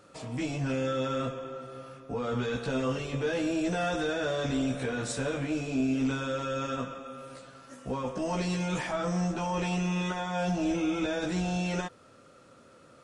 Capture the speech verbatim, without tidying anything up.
بها وابتغ بين ذلك سبيلا وقل الحمد لله الذي